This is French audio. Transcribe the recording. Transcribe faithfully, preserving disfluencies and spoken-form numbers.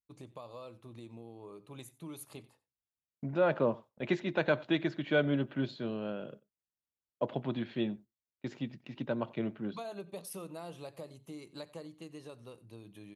toutes les paroles, tous les mots, euh, tous les, tout le script. D'accord. Et qu'est-ce qui t'a capté? Qu'est-ce que tu as aimé le plus sur, heu, à propos du film? Qu'est-ce qui t qu'est-ce qui t'a marqué le plus? Bah, le personnage, la qualité, la qualité déjà de, de- de-